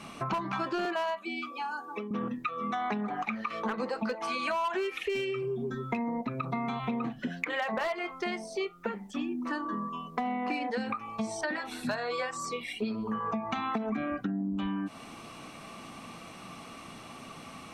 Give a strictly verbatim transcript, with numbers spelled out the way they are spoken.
Pompe de la vigne, un bout de cotillon les filles. La belle était si petite qu'une seule feuille a suffi.